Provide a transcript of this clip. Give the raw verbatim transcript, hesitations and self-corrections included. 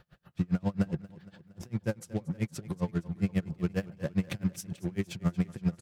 You know, and, that, and I think that's what makes a grower is being able to adapt to any kind of situation or anything that's